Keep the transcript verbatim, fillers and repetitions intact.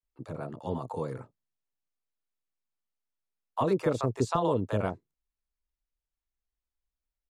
perän oma koira. Alikersantti Salonperä